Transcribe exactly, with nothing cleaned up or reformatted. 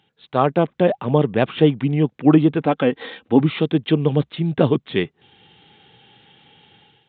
স্টার্টআপটায় আমার ব্যবসায়িক বিনিয়োগ পড়ে যেতে থাকায় ভবিষ্যতের জন্য আমার চিন্তা হচ্ছে।